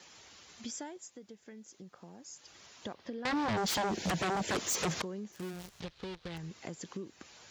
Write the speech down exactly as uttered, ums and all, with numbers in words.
Besides the difference in cost, Doctor Lam mentioned the benefits of going through the program as a group.